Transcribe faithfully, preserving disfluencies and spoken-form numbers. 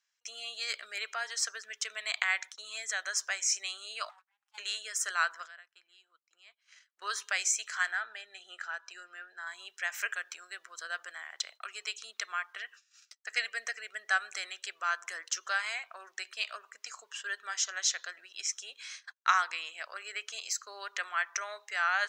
हैं। ये मेरे पास जो सब्ज़ मिर्चें मैंने ऐड की हैं ज़्यादा स्पाइसी नहीं है, ये ऑमलेट के लिए या सलाद वगैरह के लिए होती हैं। बहुत स्पाइसी खाना मैं नहीं खाती और मैं ना ही प्रेफर करती हूँ कि बहुत ज़्यादा बनाया जाए। और ये देखिए टमाटर तकरीबन तकरीबन दम देने के बाद गल चुका है और देखें और कितनी खूबसूरत माशाल्लाह शक्ल भी इसकी आ गई है। और ये देखें इसको टमाटरों प्याज